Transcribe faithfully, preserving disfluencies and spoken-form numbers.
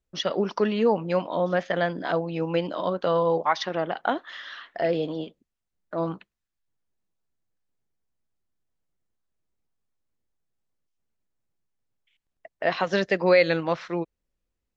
مش هقول كل يوم، يوم اه مثلا او يومين اه ده، وعشرة لأ. آه يعني. اه. حظر تجوال المفروض.